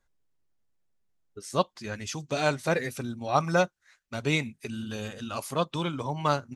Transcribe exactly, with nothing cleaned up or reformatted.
بالظبط. يعني شوف بقى الفرق في المعامله ما بين ال- الافراد دول اللي هم